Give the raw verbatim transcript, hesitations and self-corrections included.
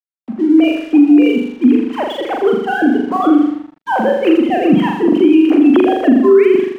Mixing me, you've touched a couple of times upon. Other things having happened to you, can you give us a brief?